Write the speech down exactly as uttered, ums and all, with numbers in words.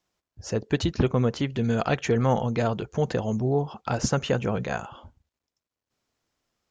Cette petite locomotive demeure actuellement en gare de Pont-Érembourg, à Saint-Pierre-du-Regard.